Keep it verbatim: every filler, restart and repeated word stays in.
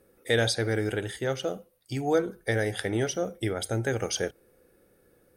Era severo y religioso, Ewell era ingenioso y bastante grosero.